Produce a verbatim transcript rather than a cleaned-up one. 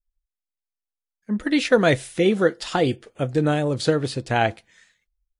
I'm pretty sure my favorite type of denial of service attack